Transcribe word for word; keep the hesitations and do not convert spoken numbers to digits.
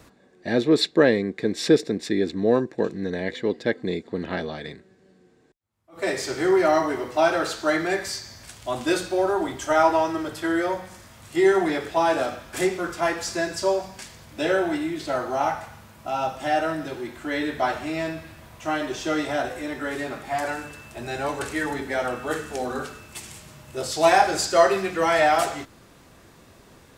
As with spraying, consistency is more important than actual technique when highlighting. Okay, so here we are. We've applied our spray mix. On this border, we troweled on the material. Here we applied a paper type stencil. There we used our rock uh, pattern that we created by hand, trying to show you how to integrate in a pattern. And then over here we've got our brick border. The slab is starting to dry out.